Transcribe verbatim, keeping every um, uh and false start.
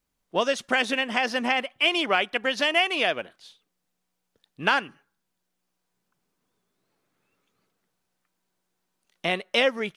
Well, this president hasn't had any right to present any evidence. None. And every